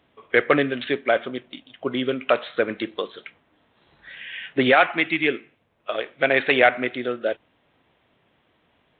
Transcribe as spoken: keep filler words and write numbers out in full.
weapon-intensive platform, it, it could even touch seventy percent. The yard material, uh, when I say yard material, that